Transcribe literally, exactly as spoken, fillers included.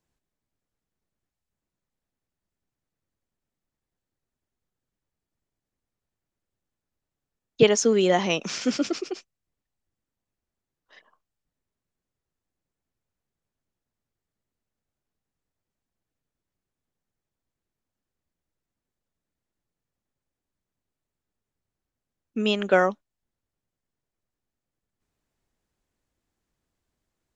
Quiero su vida, hey. Mean Girl.